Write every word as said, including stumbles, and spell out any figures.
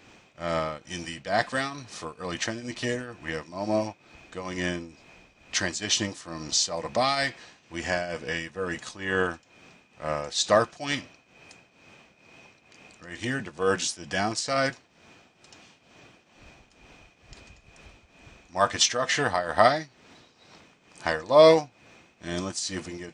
Uh, in the background for early trend indicator, we have Momo going in, transitioning from sell to buy. We have a very clear uh, start point right here, diverges to the downside. Market structure, higher high, higher low, and let's see if we can get